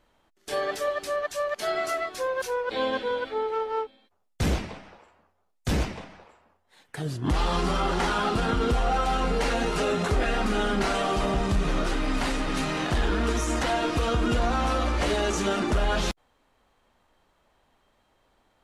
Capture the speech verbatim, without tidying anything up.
Cause mama, I'm in love with a criminal, and this type of love isn't rational.